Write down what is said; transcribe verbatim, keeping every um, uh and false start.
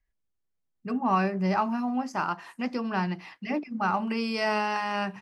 Đúng rồi, thì ông không có sợ. Nói chung là nếu như mà ông đi, a,